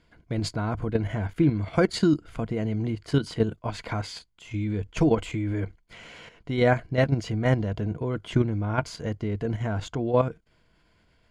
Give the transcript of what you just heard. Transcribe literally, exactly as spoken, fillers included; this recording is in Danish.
men snarere på den her filmhøjtid, for det er nemlig tid til Oscars tyve toogtyve. Det er natten til mandag den otteogtyvende marts, at den her store